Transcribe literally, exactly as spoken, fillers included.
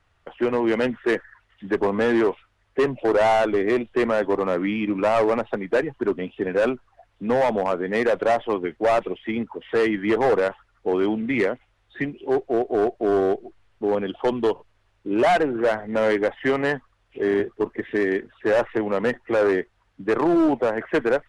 obviamente de por medio temporales, el tema de coronavirus, las aduanas sanitarias, pero que en general no vamos a tener atrasos de cuatro, cinco, seis, diez horas o de un día, sin, o, o, o, o, o en el fondo largas navegaciones, eh, porque se, se hace una mezcla de, de rutas, etcétera,